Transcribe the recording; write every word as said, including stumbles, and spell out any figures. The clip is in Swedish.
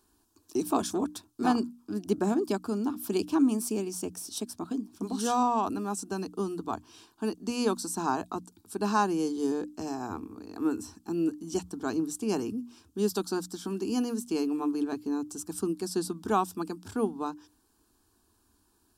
Det är för svårt. Men ja. Det behöver inte jag kunna. För det kan min serie sex köksmaskin från Bosch. Ja, nej men alltså den är underbar. Hörrni, det är också så här. Att, för det här är ju eh, en jättebra investering. Men just också eftersom det är en investering och man vill verkligen att det ska funka så är det så bra. För man kan prova